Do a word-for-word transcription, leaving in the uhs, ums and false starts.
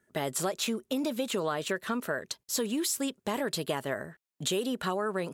Beds let you individualize your comfort, so you sleep better together. J D Power ranked